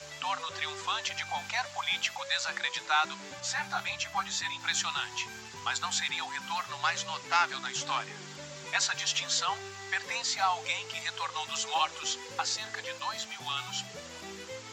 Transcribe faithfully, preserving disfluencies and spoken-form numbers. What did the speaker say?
torno triunfante de qualquer político desacreditado certamente pode ser impressionante, mas não seria o retorno mais notável da história. Essa distinção pertence a alguém que retornou dos mortos há cerca de dois mil anos